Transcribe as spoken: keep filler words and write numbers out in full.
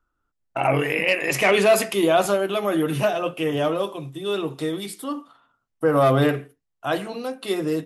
A ver, es que a veces hace que ya vas a ver la mayoría de lo que he hablado contigo, de lo que he visto, pero a ver, hay una que de